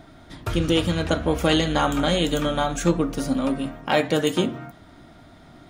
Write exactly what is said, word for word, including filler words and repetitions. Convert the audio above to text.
কিন্তু এখানে তার প্রোফাইলে নাম নাই, এই জন্য নাম শো করতেছে না। ওকে, আরেকটা দেখি।